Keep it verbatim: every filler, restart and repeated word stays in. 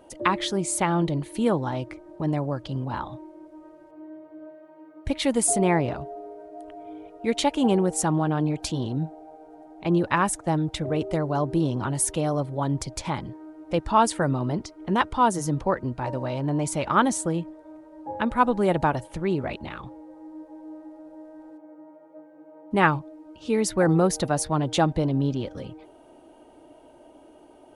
actually sound and feel like when they're working well. Picture this scenario. You're checking in with someone on your team, and you ask them to rate their well-being on a scale of one to ten. They pause for a moment, and that pause is important, by the way, and then they say, honestly, I'm probably at about a three right now. Now, here's where most of us want to jump in immediately.